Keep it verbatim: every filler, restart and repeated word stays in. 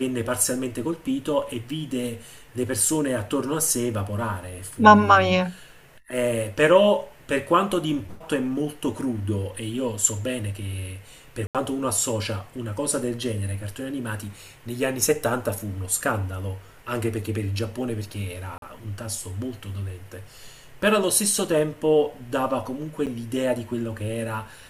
venne parzialmente colpito e vide le persone attorno a sé evaporare. Mamma Fu... mia. eh, però per quanto di impatto è molto crudo, e io so bene che per quanto uno associa una cosa del genere ai cartoni animati, negli anni settanta fu uno scandalo, anche perché per il Giappone, perché era un tasto molto dolente, però allo stesso tempo dava comunque l'idea di quello che era